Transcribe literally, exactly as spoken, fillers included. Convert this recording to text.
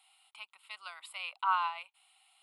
Take the fiddler, say I.